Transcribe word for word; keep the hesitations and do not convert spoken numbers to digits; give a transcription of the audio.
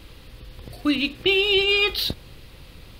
Quick Beats!